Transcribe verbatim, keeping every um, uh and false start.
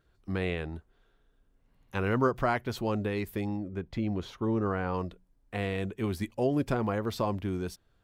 man. And I remember at practice one day, thing the team was screwing around, and it was the only time I ever saw him do this.